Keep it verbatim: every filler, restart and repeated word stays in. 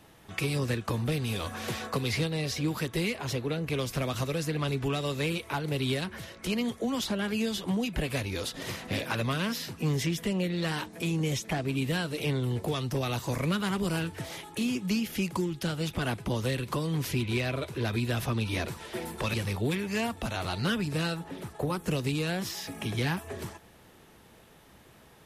del convenio. Comisiones y U G T aseguran que los trabajadores del manipulado de Almería tienen unos salarios muy precarios. Eh, además, insisten en la inestabilidad en cuanto a la jornada laboral y dificultades para poder conciliar la vida familiar. Por día de huelga para la Navidad, cuatro días que ya